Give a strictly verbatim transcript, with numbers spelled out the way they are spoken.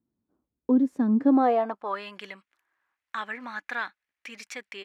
ഒരു സംഘമായാണ് പോയെങ്കിലും അവൾ മാത്ര തിരിച്ചെത്തിയെ.